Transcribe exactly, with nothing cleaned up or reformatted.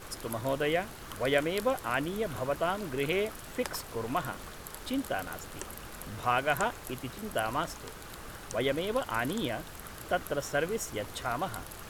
अस्तु महोदय, वयमेव आनीय भवतां गृहे फिक्स् कुर्मः, चिन्ता नास्ति। भागः इति चिन्ता मास्तु, वयमेव आनीय तत्र सर्विस् यच्छामः।